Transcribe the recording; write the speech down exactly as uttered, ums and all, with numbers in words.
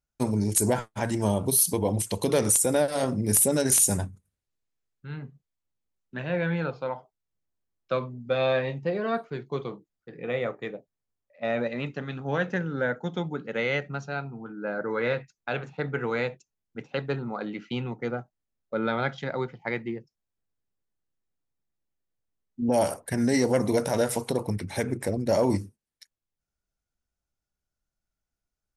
من السباحة دي، ما بص ببقى مفتقدها للسنة، من السنة للسنة. امم ما هي جميلة الصراحة. طب آه، انت ايه رأيك في الكتب في القراية وكده؟ آه، يعني انت من هواة الكتب والقرايات مثلا والروايات، هل بتحب الروايات؟ بتحب المؤلفين وكده، ولا مالكش قوي في الحاجات ديت؟ لا، كان ليا برضو، جت عليا فترة كنت بحب الكلام ده قوي.